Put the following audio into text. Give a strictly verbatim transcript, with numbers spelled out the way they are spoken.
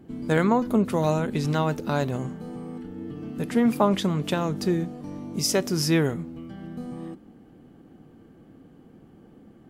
The remote controller is now at idle. The trim function on channel two is set to zero.